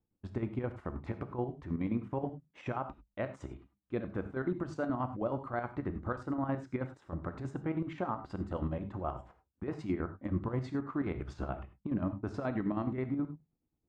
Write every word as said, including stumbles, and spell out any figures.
Day gift from typical to meaningful? Shop Etsy. Get up to thirty percent off well-crafted and personalized gifts from participating shops until May twelfth. This year, embrace your creative side. You know, the side your mom gave you.